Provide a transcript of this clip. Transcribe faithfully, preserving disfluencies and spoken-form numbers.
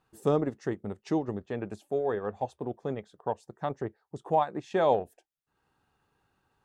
Affirmative treatment of children with gender dysphoria at hospital clinics across the country was quietly shelved.